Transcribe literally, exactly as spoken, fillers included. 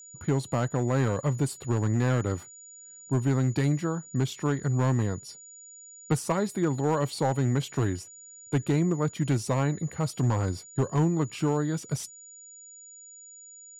peels back a layer of this thrilling narrative, revealing danger, mystery, and romance. Besides the allure of solving mysteries, the game lets you design and customize your own luxurious aesthetic.